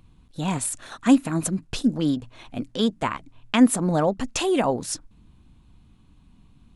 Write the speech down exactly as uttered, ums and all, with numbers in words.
Yes, I found some pigweed and ate that, and some little potatoes.